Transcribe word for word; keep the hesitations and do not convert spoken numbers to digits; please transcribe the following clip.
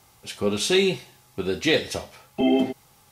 It's called a C with a G at the top.